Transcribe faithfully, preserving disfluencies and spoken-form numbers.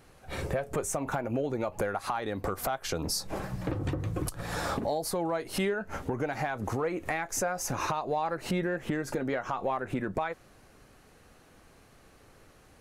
They have to put some kind of molding up there to hide imperfections. Also right here, we're going to have great access, a hot water heater. Here's going to be our hot water heater by